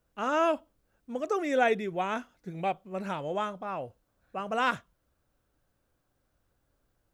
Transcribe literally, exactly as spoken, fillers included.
อ้าวมันก็ต้องมีอะไรดิวะถึงแบบมันถามว่าว่างเปล่าว่างปะล่ะ